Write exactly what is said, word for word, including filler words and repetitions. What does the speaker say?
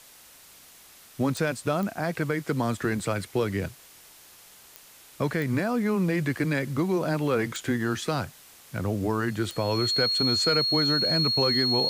Once that's done, activate the Monster Insights plugin. Okay, now you'll need to connect Google Analytics to your site. Now don't worry, just follow the steps in the setup wizard and the plugin will